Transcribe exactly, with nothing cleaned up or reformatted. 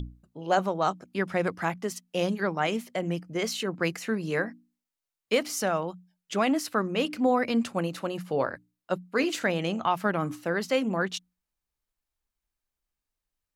level up your private practice and your life and make this your breakthrough year? If so, join us for Make More in twenty twenty-four, a free training offered on Thursday, March